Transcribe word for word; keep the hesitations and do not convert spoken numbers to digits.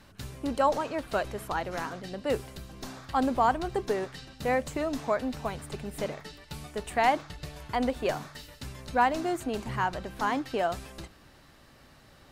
You don't want your foot to slide around in the boot. On the bottom of the boot, there are two important points to consider: the tread and the heel. Riding boots need to have a defined heel